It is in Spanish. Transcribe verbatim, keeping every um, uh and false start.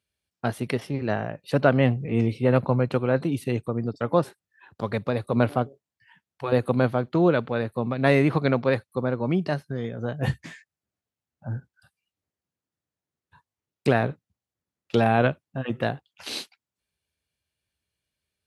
Así que sí, la, yo también elegiría no comer chocolate y seguir comiendo otra cosa. Porque puedes comer, fac- puedes comer factura, puedes comer. Nadie dijo que no puedes comer gomitas. Eh, o sea, claro, claro, ahí está.